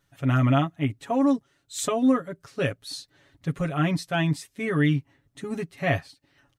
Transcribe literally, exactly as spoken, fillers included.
phenomena, a total solar eclipse, to put Einstein's theory to the test.